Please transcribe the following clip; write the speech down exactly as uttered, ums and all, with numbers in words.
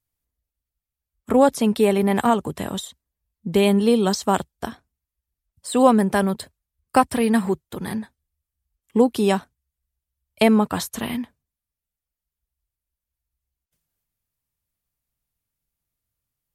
Ruotsinkielinen alkuteos Den lilla svarta. Suomentanut Katriina Huttunen. Lukija Emma Castrén.